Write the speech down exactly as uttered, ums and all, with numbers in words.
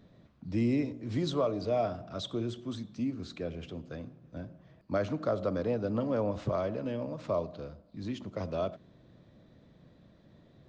de visualizar as coisas positivas que a gestão tem, né? Mas no caso da merenda não é uma falha, nem é uma falta. Existe no cardápio.